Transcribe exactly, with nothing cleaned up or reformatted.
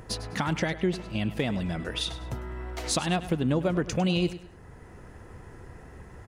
contractors, and family members. Sign up for the November twenty-eighth